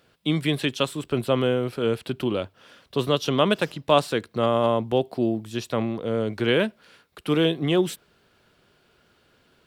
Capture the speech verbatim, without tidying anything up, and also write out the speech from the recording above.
im więcej czasu spędzamy w, w tytule. To znaczy mamy taki pasek na boku gdzieś tam e, gry, który nie ust-